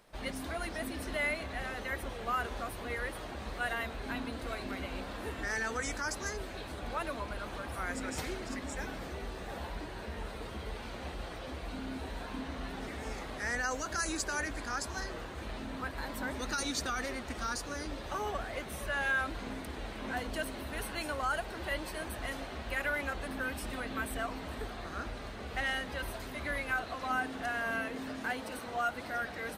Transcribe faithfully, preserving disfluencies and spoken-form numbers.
It's really busy today. Uh, there's a lot of cosplayers, but I'm I'm enjoying my day. And uh, what are you cosplaying? Wonder Woman, of course. Alright, let's go see. Let's check this out. And uh, what got you started to cosplay? What? I'm sorry? What got you started into cosplaying? Oh, it's um, uh, just visiting a lot of conventions and gathering up the courage to do it myself. Uh-huh. And just figuring out a lot. Uh, I just love the characters.